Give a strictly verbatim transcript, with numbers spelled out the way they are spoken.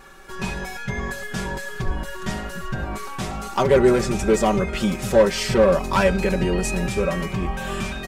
I'm gonna be listening to this on repeat for sure. I am gonna be listening to it on repeat.